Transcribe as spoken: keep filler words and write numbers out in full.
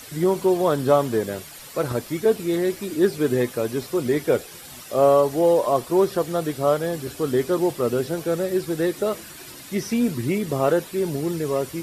विधियों को वो अंजाम दे रहे हैं। पर हकीकत ये है कि इस विधेयक का जिसको लेकर वो आक्रोश अपना दिखा रहे हैं, जिसको लेकर वो प्रदर्शन कर रहे हैं, इस विधेयक का किसी भी भारत के मूल निवासी